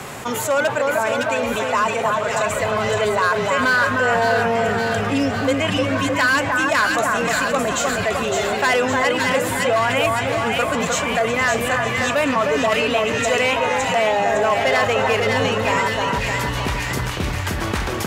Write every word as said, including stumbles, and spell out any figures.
Non solo perché veramente invitati ad approcciarsi al mondo dell'arte, ma ehm, in, vederli invitati a costituirsi come cittadini, fare una riflessione proprio di cittadinanza attiva in modo da rileggere eh, l'opera dei Guernica.